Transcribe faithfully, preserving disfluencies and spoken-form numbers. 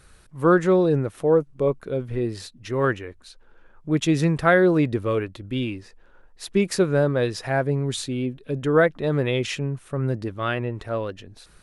Virgil, in the fourth book of his Georgics, which is entirely devoted to bees, speaks of them as having received a direct emanation from the divine intelligence.